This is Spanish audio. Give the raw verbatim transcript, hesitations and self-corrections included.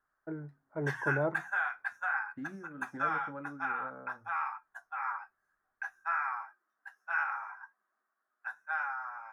al, al escolar. Sí, al final es como algo que va...